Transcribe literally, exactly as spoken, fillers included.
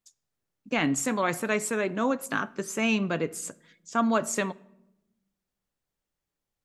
again, similar. I said, I said, I know it's not the same, but it's somewhat similar.